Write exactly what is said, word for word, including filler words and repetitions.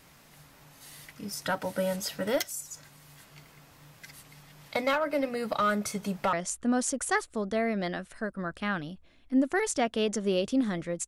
Use double bands for this. And now we're going to move on to the bar. The most successful dairyman of Herkimer County. In the first decades of the eighteen hundreds,